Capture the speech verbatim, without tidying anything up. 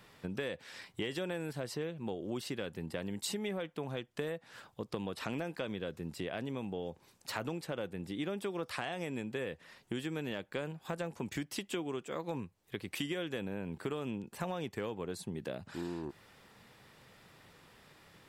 근데 예전에는 사실 뭐 옷이라든지 아니면 취미 활동할 때 어떤 뭐 장난감이라든지 아니면 뭐 자동차라든지 이런 쪽으로 다양했는데 요즘에는 약간 화장품 뷰티 쪽으로 조금 이렇게 귀결되는 그런 상황이 되어버렸습니다. 음.